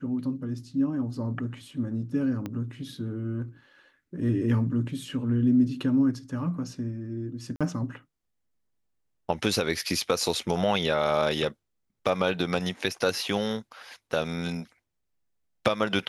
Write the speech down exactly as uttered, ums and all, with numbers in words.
sur autant de Palestiniens et en faisant un blocus humanitaire et un blocus, euh, et, et un blocus sur le- les médicaments, et cetera, quoi. C'est, c'est pas simple. En plus, avec ce qui se passe en ce moment, il y a, il y a pas mal de manifestations, t'as mm, pas mal de